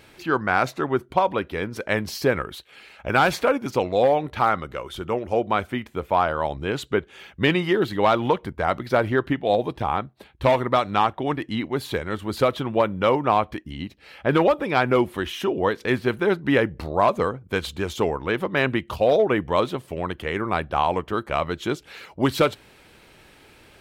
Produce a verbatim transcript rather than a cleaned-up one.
Your master with publicans and sinners. And I studied this a long time ago, so don't hold my feet to the fire on this, but many years ago I looked at that because I'd hear people all the time talking about not going to eat with sinners, with such an one know not to eat. And the one thing I know for sure is, is if there be a brother that's disorderly, if a man be called a brother, a fornicator, an idolater, covetous, with such